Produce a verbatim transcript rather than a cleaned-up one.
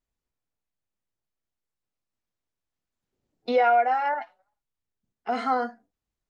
Y ahora, ajá.